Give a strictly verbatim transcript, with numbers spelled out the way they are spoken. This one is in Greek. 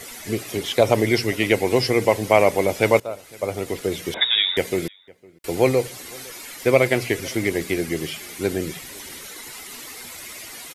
Φυσικά θα μιλήσουμε και για ποδόσφαιρο. Υπάρχουν πάρα πολλά θέματα. Παναθηναϊκός παίζει και γι' αυτό το Βόλο. Δεν παρακάνεις και Χριστούγεννα, κύριε Διονύση. Δεν είναι.